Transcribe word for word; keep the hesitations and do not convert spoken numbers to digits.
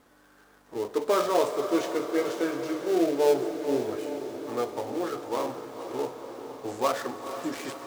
Вот, то, пожалуйста, точка эр шесть джи о вам в помощь. Она поможет вам, ну, в вашем существовании.